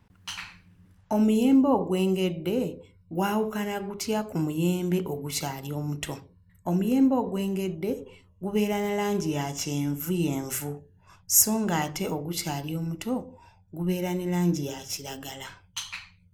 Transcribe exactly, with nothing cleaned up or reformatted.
Omuyembe ogwengedde gwawukana gutya ku muyembe ogukyali omuto? Omuyembe ogwengedde gubeera na langi ya kyenvu yenvu so ng'ate ogukyali omuto gubeera ne langi ya kiragala.